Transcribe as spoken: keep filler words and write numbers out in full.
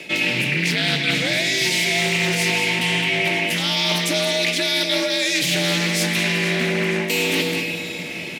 Generations after generations.